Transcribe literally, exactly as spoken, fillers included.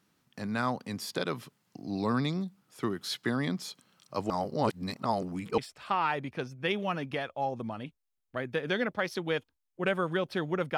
And now, instead of learning through experience of what we it's high because they want to get all the money, right? They're going to price it with whatever a realtor would have got.